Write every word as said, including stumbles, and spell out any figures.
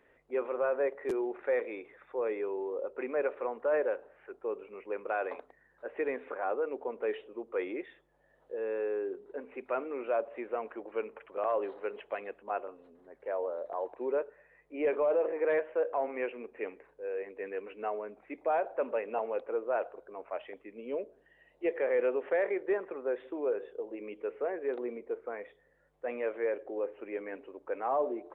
E a verdade é que o ferry foi o, a primeira fronteira, se todos nos lembrarem, a ser encerrada no contexto do país. Uh, antecipamos-nos à decisão que o Governo de Portugal e o Governo de Espanha tomaram naquela altura e agora regressa ao mesmo tempo. Uh, entendemos não antecipar, também não atrasar, porque não faz sentido nenhum. E a carreira do ferry, dentro das suas limitações, e as limitações têm a ver com o assoreamento do canal e